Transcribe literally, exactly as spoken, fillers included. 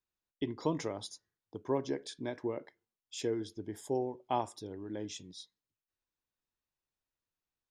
In contrast, the project network shows the before-after relations.